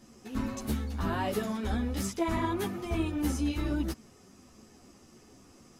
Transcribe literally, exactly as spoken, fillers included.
I don't understand the things you do.